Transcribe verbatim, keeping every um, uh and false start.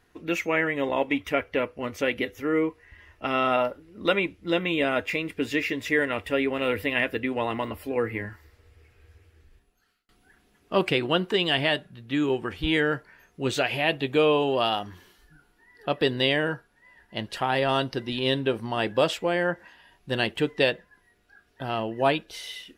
This wiring will all be tucked up once I get through. Uh, let me let me uh, change positions here, and I'll tell you one other thing I have to do while I'm on the floor here. Okay, one thing I had to do over here was I had to go um, up in there and tie on to the end of my bus wire. Then I took that uh, white